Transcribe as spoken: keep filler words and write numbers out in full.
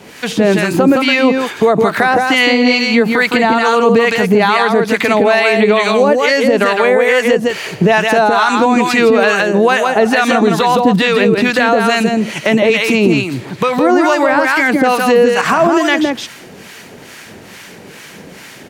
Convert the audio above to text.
And some of you who are procrastinating, you're freaking out a little bit because the hours are ticking away, and you're going, what is it, or where is it that uh, I'm going to, uh, what is it I'm going to resolve to do in two thousand eighteen? But really what we're asking ourselves is, how in the next